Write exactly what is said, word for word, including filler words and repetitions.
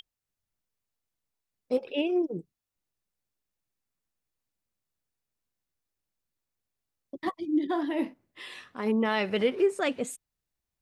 It is. I know. I know, but it is like a